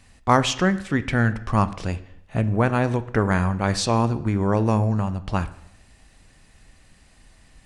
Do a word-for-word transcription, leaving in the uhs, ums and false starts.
Our strength returned promptly, and when I looked around I saw that we were alone on the platform.